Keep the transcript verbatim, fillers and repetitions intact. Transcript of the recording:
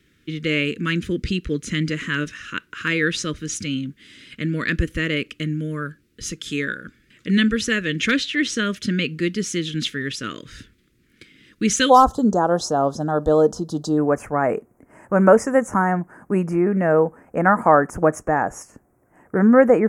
today, mindful people tend to have h- higher self-esteem and more empathetic and more secure. And number seven, trust yourself to make good decisions for yourself. We so often doubt ourselves and our ability to do what's right, when most of the time we do know in our hearts what's best. Remember that your